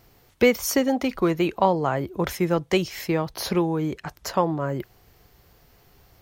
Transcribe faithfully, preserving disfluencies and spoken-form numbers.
Beth sydd yn digwydd i olau wrth iddo deithio trwy atomau?